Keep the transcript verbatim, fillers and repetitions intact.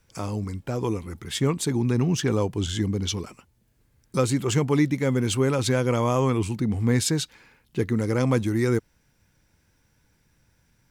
ha aumentado la represión, según denuncia la oposición venezolana. La situación política en Venezuela se ha agravado en los últimos meses, ya que una gran mayoría de